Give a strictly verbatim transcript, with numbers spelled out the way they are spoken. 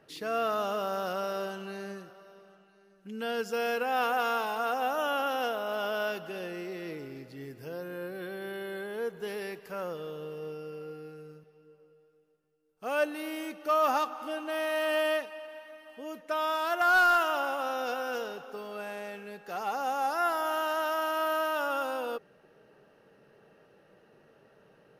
शान नजर आ गए जिधर देखा। अली को हक ने उतारा तो ऐन का